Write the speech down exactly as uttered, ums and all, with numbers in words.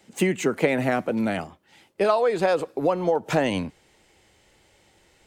future can't happen now. It always has one more pain.